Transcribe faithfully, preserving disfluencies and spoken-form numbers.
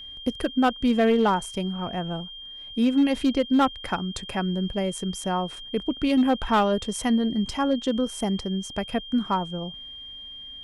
It could not be very lasting, however. Even if he did not come to Camden Place himself, it would be in her power to send an intelligible sentence by Captain Harville.